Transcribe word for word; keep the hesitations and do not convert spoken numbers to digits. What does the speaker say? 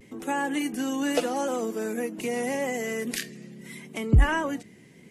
Probably do it all over again. And now it